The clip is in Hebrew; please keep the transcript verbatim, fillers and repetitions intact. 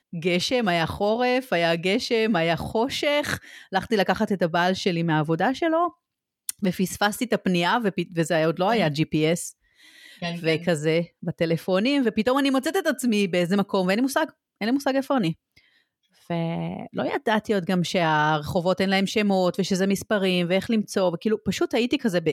גשם, היה חורף, היה גשם, היה חושך, הלכתי לקחת את הבעל שלי מהעבודה שלו, ופספסתי את הפנייה, וזה עוד לא היה ג'י פי אס, וכזה בטלפונים, ופתאום אני מוצאת את עצמי באיזה מקום, ואין לי מושג, אין לי מושג איפה אני. ולא ידעתי עוד גם שהרחובות אין להם שמות, ושזה מספרים, ואיך למצוא, וכאילו פשוט הייתי כזה